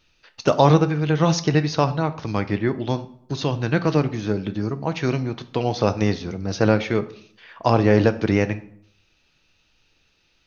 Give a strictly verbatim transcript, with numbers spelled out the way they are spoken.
İşte arada bir böyle rastgele bir sahne aklıma geliyor. Ulan bu sahne ne kadar güzeldi diyorum. Açıyorum YouTube'dan o sahneyi izliyorum. Mesela şu Arya ile Brienne'in